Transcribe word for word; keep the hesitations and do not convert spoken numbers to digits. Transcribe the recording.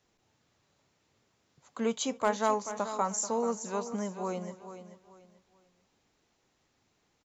включи пожалуйста хан соло звездные войны